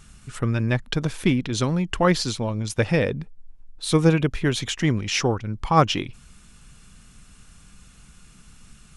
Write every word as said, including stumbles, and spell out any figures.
from the neck to the feet is only twice as long as the head, so that it appears extremely short and podgy.